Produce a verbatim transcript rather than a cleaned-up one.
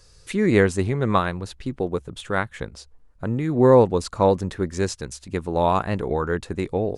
few years the human mind was peopled with abstractions. A new world was called into existence to give law and order to the old.